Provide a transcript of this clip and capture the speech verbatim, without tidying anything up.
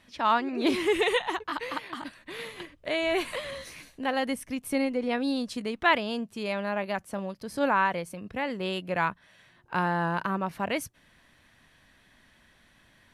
Ciogni. E dalla descrizione degli amici, dei parenti, è una ragazza molto solare, sempre allegra, uh, ama fare sport.